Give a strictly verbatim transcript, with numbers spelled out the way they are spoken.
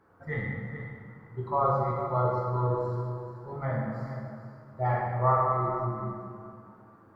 think, because it was those moments that brought you to me.